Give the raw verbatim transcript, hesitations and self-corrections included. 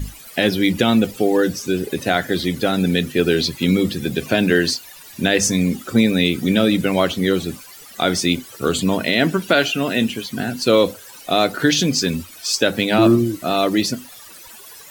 as we've done the forwards, the attackers, we've done the midfielders, if you move to the defenders nice and cleanly, we know you've been watching the Euros with obviously personal and professional interest, Matt. So uh, Christensen stepping up uh, recently.